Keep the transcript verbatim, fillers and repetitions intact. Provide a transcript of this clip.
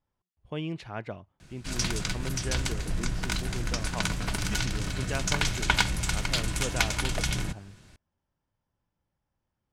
欢迎查找并订阅 Common Gender 的微信公众账号，具体的添加方式查看各大播客平台。